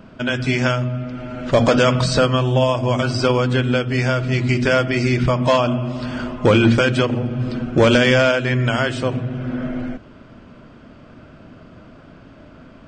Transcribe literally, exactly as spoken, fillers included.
فقد أقسم الله عز وجل بها في كتابه فقال: والفجر وليال عشر.